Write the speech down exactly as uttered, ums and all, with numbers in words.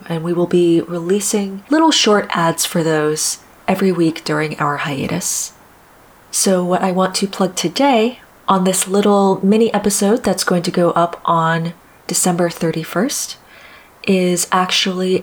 and we will be releasing little short ads for those every week during our hiatus. So what I want to plug today on this little mini episode that's going to go up on December thirty-first is actually